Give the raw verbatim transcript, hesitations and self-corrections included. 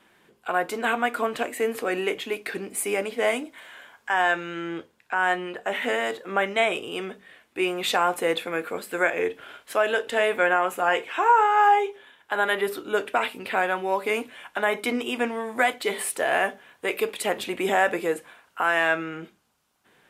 and I didn't have my contacts in, so I literally couldn't see anything. Um, and I heard my name being shouted from across the road, so I looked over and I was like, hi, and then I just looked back and carried on walking, and I didn't even register that it could potentially be her, because I am